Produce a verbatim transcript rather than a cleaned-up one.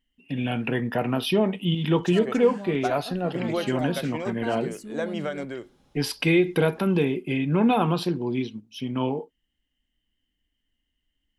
en la reencarnación. Y lo que yo creo que Bah, hacen las une voiture religiones en remplace lo une autre parce general que l'âme, il va nos deux. es que tratan de, eh, no nada más el budismo, sino